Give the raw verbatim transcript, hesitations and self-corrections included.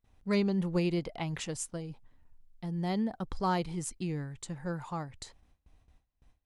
Raymond waited anxiously, and then applied his ear to her heart.